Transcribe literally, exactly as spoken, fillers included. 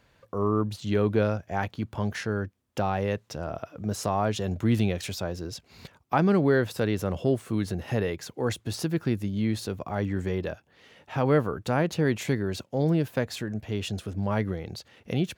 herbs, yoga, acupuncture, diet, uh, massage, and breathing exercises. I'm unaware of studies on whole foods and headaches, or specifically the use of Ayurveda. However, dietary triggers only affect certain patients with migraines, and each